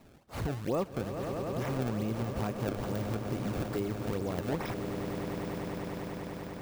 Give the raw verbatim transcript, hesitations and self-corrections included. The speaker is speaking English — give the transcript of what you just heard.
Welcome. This is an amazing podcast plan that you put Dave for a while.